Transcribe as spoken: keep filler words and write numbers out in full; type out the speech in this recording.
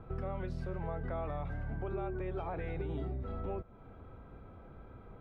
कां विच सुरमा काला बुल्लां ते लारे नी।